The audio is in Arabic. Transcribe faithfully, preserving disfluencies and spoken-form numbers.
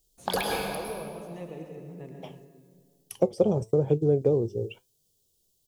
ايوه، حاسس ان هي بعيدة في المدى البعيد. اه بصراحة، أصل أنا أحب إن أنا أتجوز يعني.